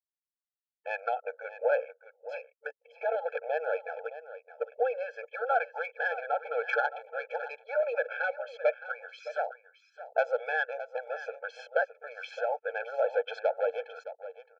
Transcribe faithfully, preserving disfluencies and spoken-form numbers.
And not in a good way, a good way. But you gotta look at men right now. Like, the point is, if you're not a great man, you're not going to attract a great woman. If you don't even have respect for yourself as a man, and listen, respect for yourself, and I realize I just got right into this, got right into this.